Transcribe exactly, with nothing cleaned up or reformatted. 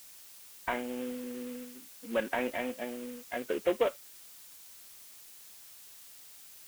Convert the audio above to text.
ăn mình ăn ăn ăn ăn tự túc á,